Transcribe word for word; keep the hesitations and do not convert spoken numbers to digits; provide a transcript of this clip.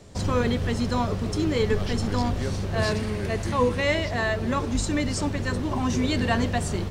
Entre les présidents Poutine et le président euh, Traoré euh, lors du sommet de Saint-Pétersbourg en juillet de l'année passée.